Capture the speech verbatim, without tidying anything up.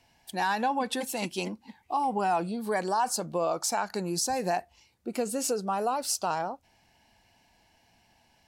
Now, I know what you're thinking. Oh, well, you've read lots of books. How can you say that? Because this is my lifestyle.